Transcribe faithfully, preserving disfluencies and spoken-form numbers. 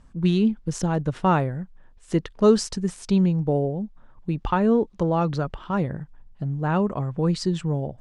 We, beside the fire, sit close to the steaming bowl. We pile the logs up higher, and loud our voices roll.